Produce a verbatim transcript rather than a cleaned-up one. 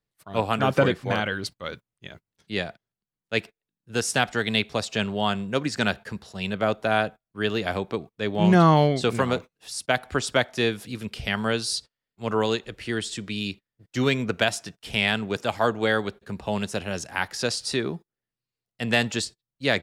From, oh, not that it matters, but yeah. Yeah. Like the Snapdragon eight Plus Gen one, nobody's going to complain about that, really. I hope it, they won't. No. So from no. a spec perspective, even cameras, Motorola appears to be doing the best it can with the hardware, with components that it has access to. And then just, yeah,